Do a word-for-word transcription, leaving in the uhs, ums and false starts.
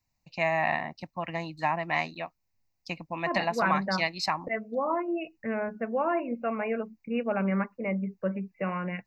che, che può organizzare meglio, che, che può mettere Vabbè, la sua guarda, macchina, diciamo. se vuoi, eh, se vuoi, insomma, io lo scrivo, la mia macchina è a disposizione.